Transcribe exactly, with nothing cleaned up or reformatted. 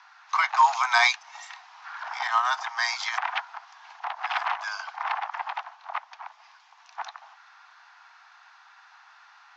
quick overnight, you know, nothing major. And, uh,